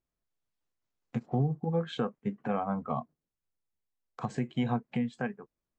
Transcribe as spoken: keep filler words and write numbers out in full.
え考古学者って言ったらなんか化石発見したりとか、